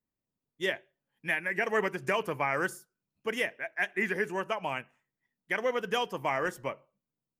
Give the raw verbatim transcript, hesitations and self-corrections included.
Yeah. Now, now you got to worry about this Delta virus. But yeah, that, that, these are his words, not mine. Got to worry about the Delta virus, but